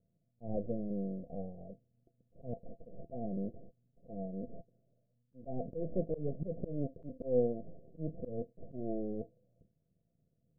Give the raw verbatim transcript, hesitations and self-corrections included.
uh, then uh, stems, terms, that basically is hitting people's future to